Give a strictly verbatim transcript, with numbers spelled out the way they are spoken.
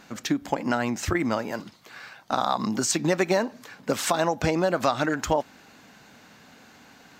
of two point nine three million dollars. Um, the significant, the final payment of one hundred twelve